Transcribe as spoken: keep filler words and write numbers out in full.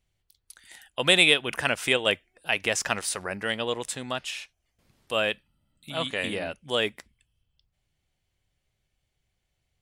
Omitting it would kind of feel like, I guess, kind of surrendering a little too much. But, okay. yeah, like...